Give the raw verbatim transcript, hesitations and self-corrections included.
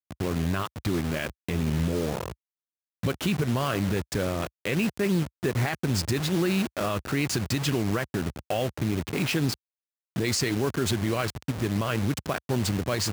people are not doing that anymore. But keep in mind that uh, anything that happens digitally uh, creates a digital record of all communications. They say workers would be wise to keep in mind which platforms and devices